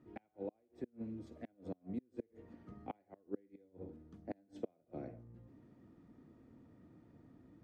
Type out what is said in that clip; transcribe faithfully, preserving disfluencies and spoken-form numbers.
Apple iTunes, Amazon Music, iHeartRadio, and Spotify.